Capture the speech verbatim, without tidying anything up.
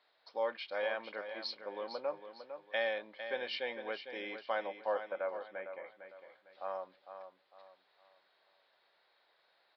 large diameter large piece diameter of aluminum, aluminum and, and finishing, finishing with the with final the part final that I was making. That I was making. Um, um,